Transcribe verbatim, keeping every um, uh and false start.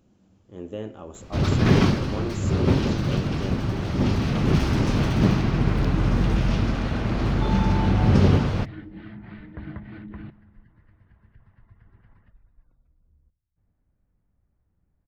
And then I was outside and the morning sun was very gentle.